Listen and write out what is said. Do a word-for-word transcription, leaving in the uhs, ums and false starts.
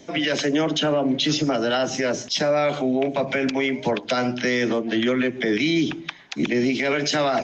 Villaseñor Chava, muchísimas gracias. Chava jugó un papel muy importante donde yo le pedí y le dije, a ver, Chava,